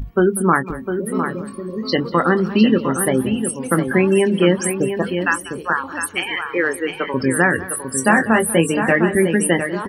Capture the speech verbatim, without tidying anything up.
Foods Market, Foods Market, solution for unbeatable savings, from premium gifts to gifts to flowers and irresistible desserts. Start by saving thirty-three percent